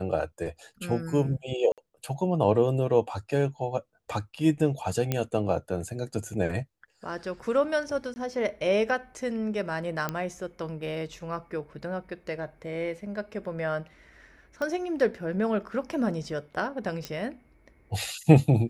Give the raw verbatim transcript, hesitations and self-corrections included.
것 같아. 조금이 음. 조금은 어른으로 바뀔 거 같 바뀌는 과정이었던 것 같다는 생각도 드네. 맞아. 그러면서도 사실 애 같은 게 많이 남아있었던 게 중학교, 고등학교 때 같아. 생각해보면 선생님들 별명을 그렇게 많이 지었다, 그 당시엔.